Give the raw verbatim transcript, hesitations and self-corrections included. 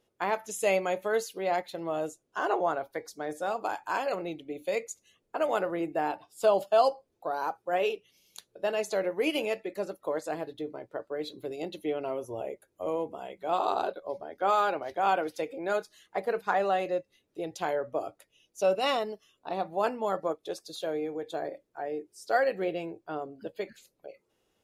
I have to say my first reaction was, I don't want to fix myself. I, I don't need to be fixed. I don't want to read that self-help crap, right? But then I started reading it because, of course, I had to do my preparation for the interview. And I was like, oh, my God, oh, my God, oh, my God. I was taking notes. I could have highlighted the entire book. So then I have one more book just to show you, which I, I started reading, um, the fix, wait,